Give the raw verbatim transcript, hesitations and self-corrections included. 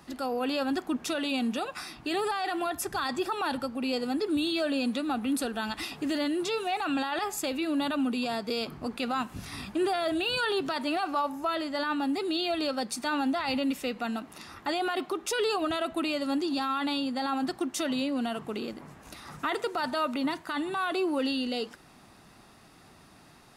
இருக்க ஒளியை வந்து குற்றொளி என்றும், இருபதாயிரம் ஹெர்ட்ஸுக்கு அதிகமாக இருக்கக்கூடியது வந்து மீயொலி என்றும் அப்படின்னு சொல்கிறாங்க. இது ரெண்டுமே நம்மளால் செவி உணர முடியாது. ஓகேவா? இந்த மீயொலி பார்த்தீங்கன்னா வௌவால் இதெல்லாம் வந்து மீயொலியை வச்சு தான் வந்து ஐடென்டிஃபை பண்ணும். அதே மாதிரி குற்றொலியை உணரக்கூடியது வந்து யானை இதெல்லாம் வந்து குற்றொலியை உணரக்கூடியது. அடுத்து பார்த்தோம் அப்படின்னா கண்ணாடி ஒளி இலை.